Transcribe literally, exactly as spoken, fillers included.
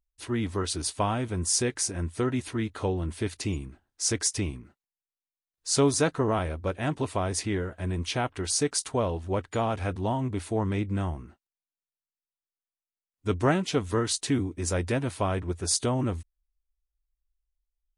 three verses five and six and thirty-three colon fifteen, sixteen. So Zechariah but amplifies here and in chapter six twelve what God had long before made known. The branch of verse two is identified with the stone of